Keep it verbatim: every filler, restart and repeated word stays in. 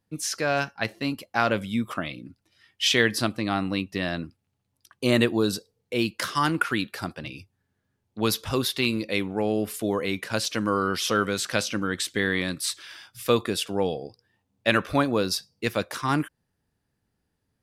Inska, I think out of Ukraine, shared something on LinkedIn, and it was a concrete company was posting a role for a customer service, customer experience focused role. And her point was, if a concrete